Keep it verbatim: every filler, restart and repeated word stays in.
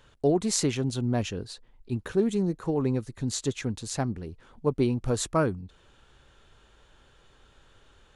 All decisions and measures, including the calling of the Constituent Assembly, were being postponed.